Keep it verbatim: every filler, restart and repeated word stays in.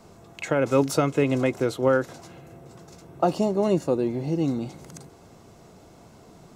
try to build something and make this work. I can't go any further. You're hitting me.